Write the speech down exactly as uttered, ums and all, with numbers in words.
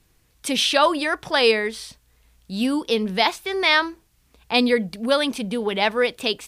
to show your players you invest in them and you're willing to do whatever it takes